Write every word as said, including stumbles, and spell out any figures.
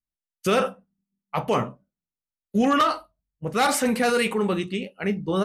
जर आपण पूर्ण मतदारसंख्या जर एकूण बघितली आणि दोन